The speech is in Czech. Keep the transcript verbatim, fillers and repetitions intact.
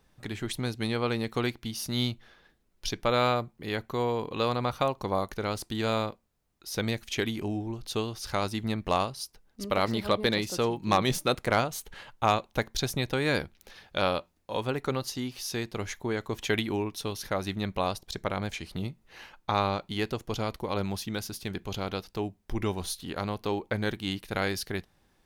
Když už jsme zmiňovali několik písní, připadá jako Leona Machálková, která zpívá Jsem jak včelí úl, co schází v něm plást. Správní chlapi nejsou, mám je snad krást. A tak přesně to je. O Velikonocích si trošku jako včelí úl, co schází v něm plást, připadáme všichni. A je to v pořádku, ale musíme se s tím vypořádat tou pudovostí, ano, tou energií, která je skrytá.